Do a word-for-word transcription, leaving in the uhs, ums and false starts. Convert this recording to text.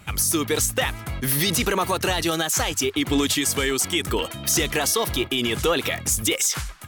Суперстеп. Введи промокод радио на сайте и получи свою скидку. Все кроссовки и не только здесь.